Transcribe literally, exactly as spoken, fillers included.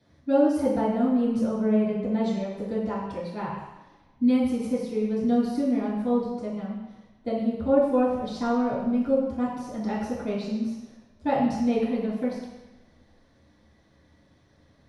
Rose had by no means overrated the measure of the good doctor's wrath. Nancy's history was no sooner unfolded to him than he poured forth a shower of mingled threats and execrations, threatened to make her the first